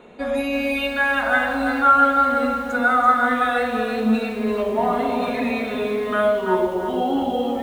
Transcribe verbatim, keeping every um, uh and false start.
أنعمت عليهم غير المغضوب